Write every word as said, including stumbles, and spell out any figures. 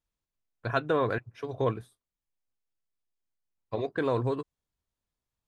لحد ما مبقاش بشوفه خالص. فممكن لو الهدهد